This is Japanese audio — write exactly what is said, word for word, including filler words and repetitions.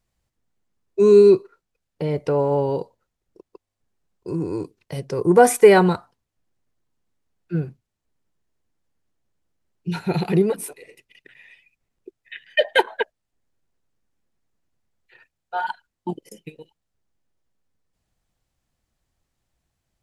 う、えっと、う、えっと、うば捨て山。うん。ありますね。あ、そうですよ。